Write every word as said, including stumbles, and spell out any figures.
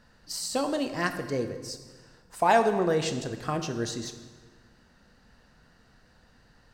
So many affidavits filed in relation to the controversies